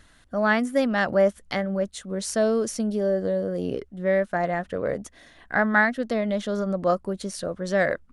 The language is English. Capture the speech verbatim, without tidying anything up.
The lines they met with, and which were so singularly verified afterwards, are marked with their initials in the book, which is still preserved.